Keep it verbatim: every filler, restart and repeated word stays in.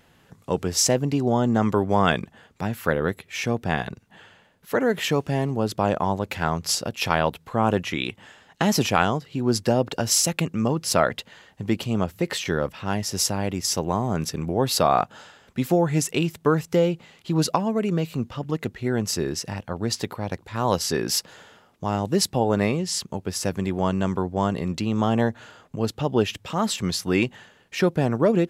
Opus seventy-one, Number one, by Frédéric Chopin. Frédéric Chopin was by all accounts a child prodigy. As a child, he was dubbed a second Mozart and became a fixture of high society salons in Warsaw. Before his eighth birthday, he was already making public appearances at aristocratic palaces. While this Polonaise, Opus seventy-one, Number one in D minor, was published posthumously, Chopin wrote it